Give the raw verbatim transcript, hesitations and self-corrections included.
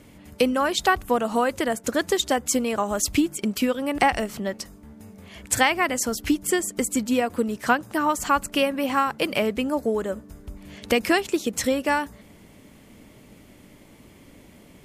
In Neustadt wurde heute das dritte stationäre Hospiz in Thüringen eröffnet. Träger des Hospizes ist die Diakonie Krankenhausharz GmbH in Elbingerode. Der kirchliche Träger